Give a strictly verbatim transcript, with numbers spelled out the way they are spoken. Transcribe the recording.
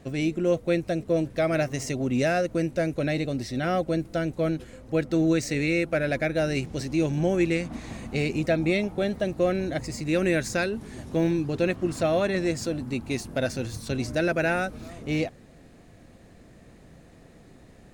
Los vehículos cuentan con cámaras de seguridad, cuentan con aire acondicionado, cuentan con puertos U S B para la carga de dispositivos móviles eh, y también cuentan con accesibilidad universal, con botones pulsadores de sol- de que es para solicitar la parada. Eh,